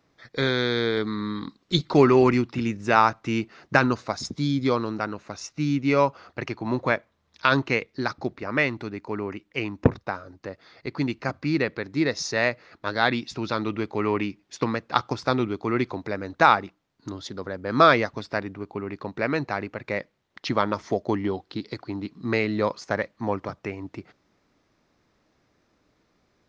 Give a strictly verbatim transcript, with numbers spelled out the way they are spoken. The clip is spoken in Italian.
Ehm, i colori utilizzati danno fastidio, non danno fastidio? Perché comunque anche l'accoppiamento dei colori è importante e quindi capire per dire se magari sto usando due colori sto met accostando due colori complementari. Non si dovrebbe mai accostare due colori complementari perché ci vanno a fuoco gli occhi e quindi meglio stare molto attenti.